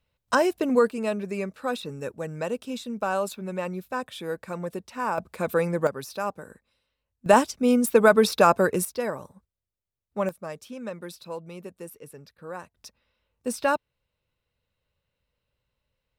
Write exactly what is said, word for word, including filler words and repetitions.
I have been working under the impression that when medication vials from the manufacturer come with a tab covering the rubber stopper, that means the rubber stopper is sterile. One of my team members told me that this isn't correct. The stopper